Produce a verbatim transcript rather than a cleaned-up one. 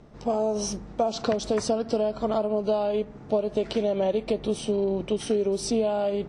Pa baš kao što je Solito rekao, naravno da i pored te Kine Amerike tu su, tu su i Rusija i